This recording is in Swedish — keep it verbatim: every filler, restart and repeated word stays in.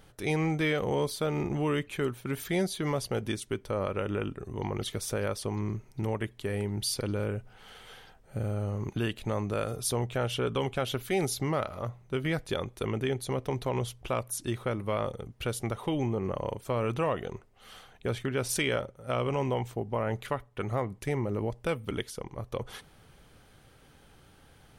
in det, och sen vore det kul, för det finns ju massor med distributörer eller vad man nu ska säga, som Nordic Games eller eh, liknande, som kanske, de kanske finns med, det vet jag inte, men det är ju inte som att de tar någon plats i själva presentationen av föredragen. Jag skulle vilja se, även om de får bara en kvart, en halvtimme eller whatever liksom, att de